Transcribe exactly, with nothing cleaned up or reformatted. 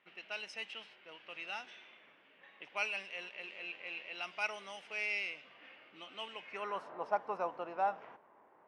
ante tales hechos de autoridad, el cual el, el, el, el, el amparo no fue, no, no bloqueó los, los actos de autoridad